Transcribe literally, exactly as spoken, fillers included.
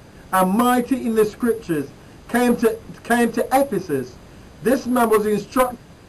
and mighty in the scriptures, came to came to Ephesus. This man was instructed